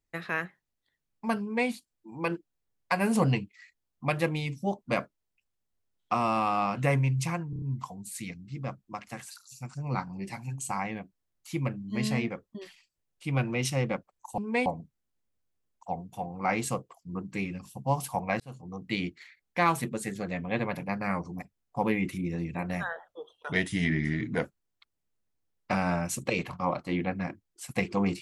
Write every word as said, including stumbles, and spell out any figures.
นะคะ มันไม่ มัน อันนั้นส่วนหนึ่ง มันจะมีพวกแบบ เอ่อ dimension ของเสียงที่แบบมาจาก ทางข้างหลัง หรือทางข้างซ้ายแบบ ที่มันอืไม่ใช่แบบ ม ที่มันไม่ใช่แบบ ของ ของ ของ ของไลฟ์สดของดนตรีนะ เพราะของไลฟ์สดของดนตรี เก้าสิบเปอร์เซ็นต์ ส่วนใหญ่มันก็จะมาจากด้านหน้าเราถูกไหม เพราะเวทีจะอยู่ด้านหน้า ค่ะ ถูกค่เวะ ทีหรือแบบ อ่า สเตจของเราอะจะอยู่ด้านหน้า สเตจก็เวที